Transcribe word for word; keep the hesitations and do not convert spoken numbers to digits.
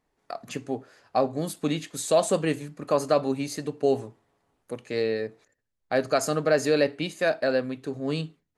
Tipo, alguns políticos só sobrevivem por causa da burrice do povo. Porque a educação no Brasil ela é pífia, ela é muito ruim.